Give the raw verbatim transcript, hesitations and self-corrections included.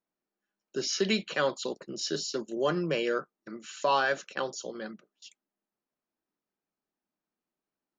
The city council consists of one mayor and five council members.